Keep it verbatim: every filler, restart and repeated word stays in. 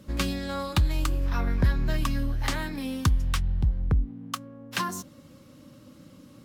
be lonely, I remember you and me.